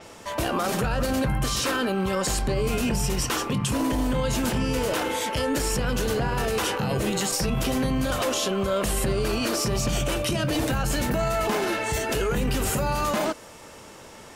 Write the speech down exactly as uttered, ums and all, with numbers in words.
Am I bright enough to shine in your spaces? Between the noise you hear and the sound you like, are we just sinking in the ocean of faces? It can't be possible, the rain can fall.